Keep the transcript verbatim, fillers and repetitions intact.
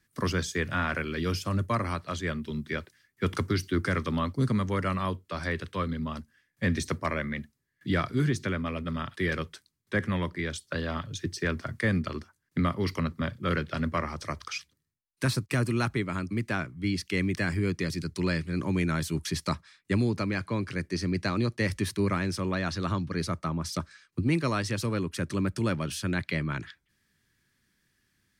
prosessien äärelle, joissa on ne parhaat asiantuntijat, jotka pystyy kertomaan, kuinka me voidaan auttaa heitä toimimaan entistä paremmin. Ja yhdistelemällä nämä tiedot teknologiasta ja sitten sieltä kentältä, niin mä uskon, että me löydetään ne parhaat ratkaisut. Tässä on käyty läpi vähän, mitä viisi G, mitä hyötyä siitä tulee ominaisuuksista ja muutamia konkreettisia, mitä on jo tehty Stora Ensolla ja siellä Hampurin satamassa. Mutta minkälaisia sovelluksia tulemme tulevaisuudessa näkemään?